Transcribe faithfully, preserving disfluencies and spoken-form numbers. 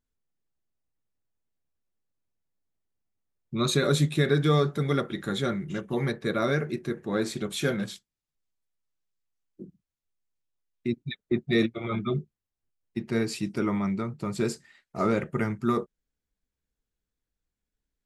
No sé, o si quieres yo tengo la aplicación, me puedo meter a ver y te puedo decir opciones y, te- y te lo mando y te, sí te lo mando. Entonces, a ver, por ejemplo,